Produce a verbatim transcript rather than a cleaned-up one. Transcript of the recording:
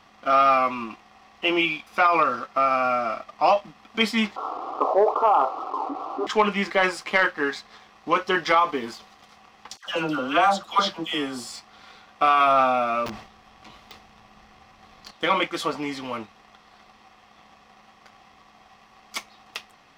um, Amy Fowler, uh, all basically the whole cast, each one of these guys' characters, what their job is. And then the last question is, uh, I think I'll make this one an easy one.